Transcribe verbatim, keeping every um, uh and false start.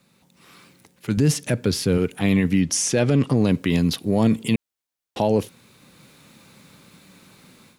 For this episode, I interviewed seven Olympians, one in Hall of